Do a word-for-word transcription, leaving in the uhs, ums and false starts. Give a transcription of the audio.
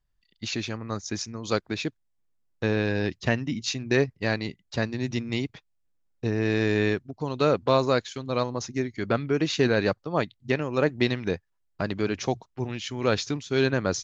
iş yaşamından, stresinden uzaklaşıp e, kendi içinde yani kendini dinleyip e, bu konuda bazı aksiyonlar alması gerekiyor. Ben böyle şeyler yaptım ama genel olarak benim de hani böyle çok bunun için uğraştığım söylenemez.